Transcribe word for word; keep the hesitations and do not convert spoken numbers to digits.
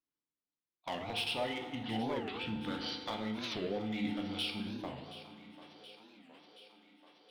Arhosai I glywed rhywbeth ar ein ffôn ni yn y swyddfa.